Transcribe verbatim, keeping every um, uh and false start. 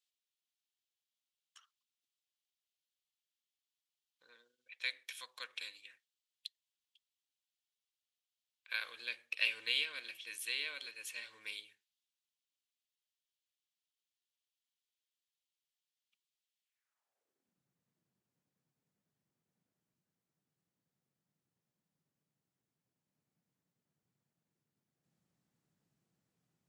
محتاج تفكر تاني يعني. اقول لك ايونية ولا فلزية ولا تساهمية؟